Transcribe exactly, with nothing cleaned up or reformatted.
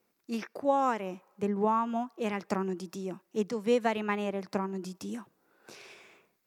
Il cuore dell'uomo era il trono di Dio e doveva rimanere il trono di Dio.